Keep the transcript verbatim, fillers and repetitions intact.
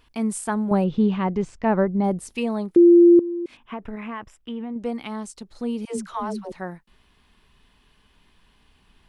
In some way he had discovered Ned's feeling, had perhaps even been asked to plead his cause with her.